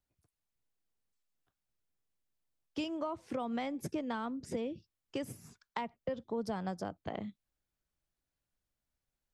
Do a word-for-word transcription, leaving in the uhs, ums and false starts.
King of romance के नाम से किस एक्टर को जाना जाता है?